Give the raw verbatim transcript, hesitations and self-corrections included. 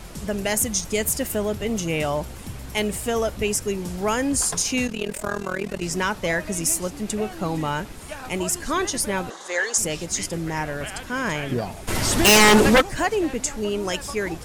the message gets to Philip in jail, and Philip basically runs to the infirmary, but he's not there because he slipped into a coma, and he's conscious now, but very sick. It's just a matter of time. Yeah. And we're cutting between, like, here in